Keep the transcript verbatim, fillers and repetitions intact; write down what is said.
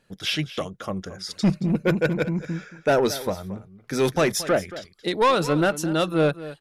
with the sheepdog contest. That was fun because it was played straight. It was, and that's another